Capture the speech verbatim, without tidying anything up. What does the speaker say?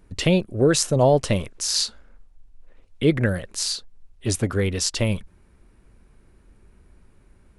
Taint worse than all taints. Ignorance is the greatest taint.